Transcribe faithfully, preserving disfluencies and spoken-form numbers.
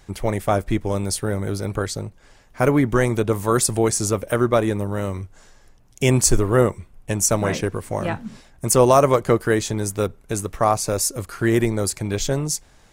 twenty-five people in this room. It was in person. How do we bring the diverse voices of everybody in the room into the room in some way, right. shape, or form? Yeah. And so a lot of what co-creation is the is the process of creating those conditions